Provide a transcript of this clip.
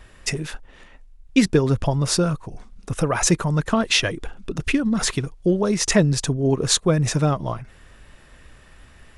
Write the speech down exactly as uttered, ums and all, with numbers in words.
is built upon the circle, the thoracic on the kite shape, but the pure muscular always tends toward a squareness of outline.